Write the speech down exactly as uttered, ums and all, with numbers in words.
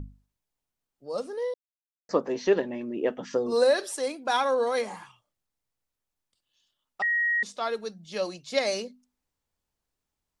Wasn't it? That's what they should have named the episode. Lip Sync Battle Royale. Uh, started with Joey J.